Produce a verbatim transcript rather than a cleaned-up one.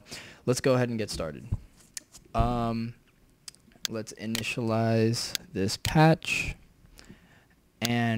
let's go ahead and get started. Um, let's initialize this patch, and